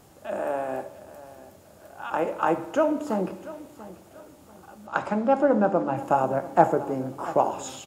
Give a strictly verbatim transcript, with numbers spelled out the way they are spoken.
uh, I, I don't think, I can never remember my father ever being cross.